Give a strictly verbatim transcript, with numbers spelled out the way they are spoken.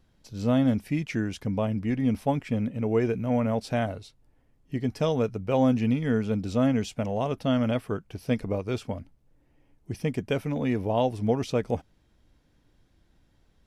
Its design and features combine beauty and function in a way that no one else has. You can tell that the Bell engineers and designers spent a lot of time and effort to think about this one. We think it definitely evolves motorcycle